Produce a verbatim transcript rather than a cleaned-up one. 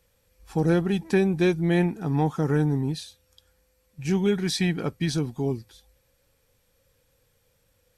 For every ten dead men among her enemies, you will receive a piece of gold.